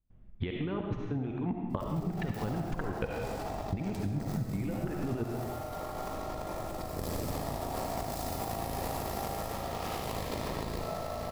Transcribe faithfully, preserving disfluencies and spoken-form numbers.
എല്ലാ പുസ്തകങ്ങൾക്കും അതിൻ്റെ ഫലങ്ങളുണ്ട്. നിങ്ങൾ എന്താണ് ഡീലാക്കുന്നത്?